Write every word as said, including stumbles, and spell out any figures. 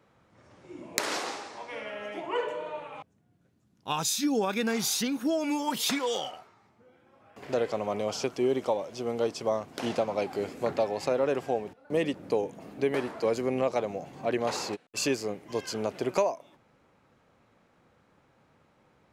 足を上げない新フォームを披露。誰かの真似をしてというよりかは自分が一番いい球がいくバッターが抑えられるフォーム、メリットデメリットは自分の中でもありますし、シーズンどっちになってるかは